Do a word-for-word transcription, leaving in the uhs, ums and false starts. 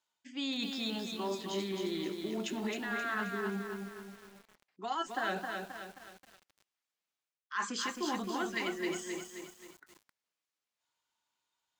Vikings, gosto de O Último Reinado. Gosta? Assisti tudo duas vezes.